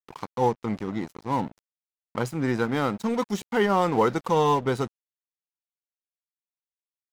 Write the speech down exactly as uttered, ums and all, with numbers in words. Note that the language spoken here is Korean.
가까웠던 기억이 있어서 말씀드리자면 천구백구십팔 년 월드컵에서